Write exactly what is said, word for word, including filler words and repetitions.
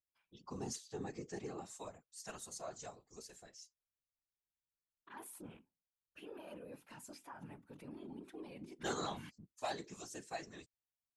Ele começa a estudar marquetaria lá fora. Você está na sua sala de aula, o que você faz? Assim, primeiro eu ia ficar assustado, né? Porque eu tenho muito medo de... Não, não, fale o que você faz, meu.